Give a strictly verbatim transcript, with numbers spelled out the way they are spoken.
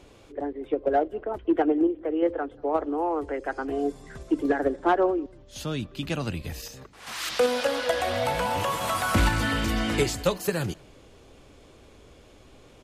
Transició ecològica i també el Ministeri de Transport, no? perquè també és titular del Faro. Soy Quique Rodríguez. Stock Ceràmic.